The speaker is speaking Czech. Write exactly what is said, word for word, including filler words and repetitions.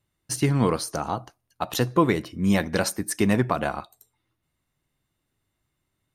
Stihl rozstát a předpověď nijak drasticky nevypadá.